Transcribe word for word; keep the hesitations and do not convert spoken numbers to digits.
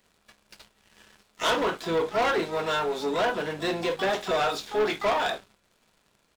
I went to a party when I was eleven and didn't get back till I was forty-five.